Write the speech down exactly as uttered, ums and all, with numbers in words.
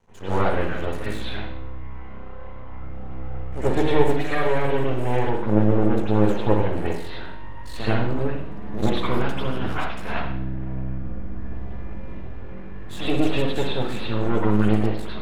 trovare nella stessa. Lo facevo fischiare nel nero come in un momento della sua grandezza, sangue mescolato alla nafta. Si dice spesso che sia un luogo maledetto.